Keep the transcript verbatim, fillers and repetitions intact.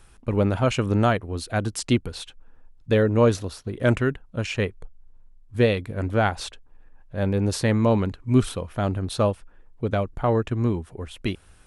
but when the hush of the night was at its deepest, there noiselessly entered a shape, vague and vast, and in the same moment Musso found himself without power to move or speak.